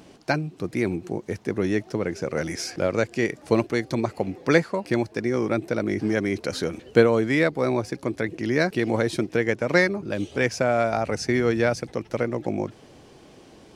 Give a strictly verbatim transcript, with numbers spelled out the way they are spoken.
tanto tiempo este proyecto para que se realice. La verdad es que fue uno de los proyectos más complejos que hemos tenido durante la, mi administración. Pero hoy día podemos decir con tranquilidad que hemos hecho entrega de terreno. La empresa ha recibido ya cierto el terreno como